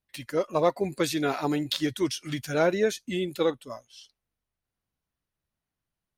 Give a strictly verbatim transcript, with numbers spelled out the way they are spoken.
pràctica la va compaginar amb inquietuds literàries i intel·lectuals.